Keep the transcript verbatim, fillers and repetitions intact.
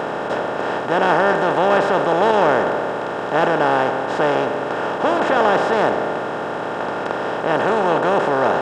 Then I heard the voice of the Lord, Adonai, saying, Whom shall I send? And who will go for us?